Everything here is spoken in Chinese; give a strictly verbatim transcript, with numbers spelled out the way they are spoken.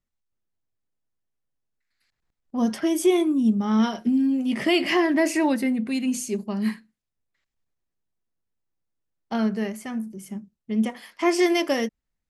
我推荐你吗？嗯，你可以看，但是我觉得你不一定喜欢。嗯，对，巷子的巷，人家他是那个